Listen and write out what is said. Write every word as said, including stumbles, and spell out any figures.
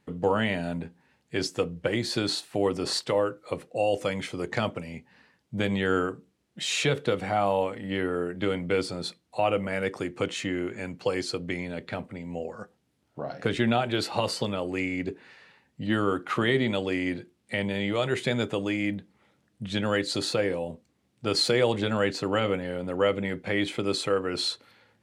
The brand is the basis for the start of all things for the company, then your shift of how you're doing business automatically puts you in place of being a company more. Right. Because you're not just hustling a lead, you're creating a lead, and then you understand that the lead generates the sale. The sale generates the revenue, and the revenue pays for the service